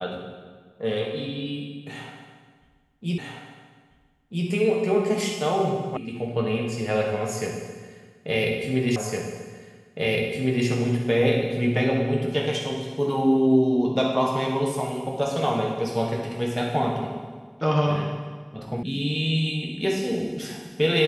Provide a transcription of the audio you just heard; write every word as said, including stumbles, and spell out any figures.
É, e, e, e tem, tem uma questão de componentes e relevância é, que me deixa, é, que me deixa muito pé, que me pega muito, que é a questão tipo, do, da próxima revolução computacional, né? Que o pessoal acredita que vai ser a quantum, Aham. né? Quantum com- E, e assim, beleza.